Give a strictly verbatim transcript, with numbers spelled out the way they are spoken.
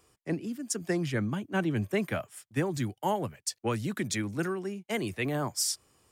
and even some things you might not even think of. They'll do all of it, while you can do literally anything else.